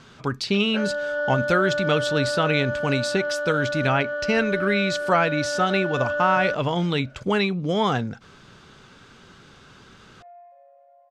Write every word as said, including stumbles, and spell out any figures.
For teens on Thursday, mostly sunny and twenty-six. Thursday night, ten degrees. Friday, sunny with a high of only twenty-one.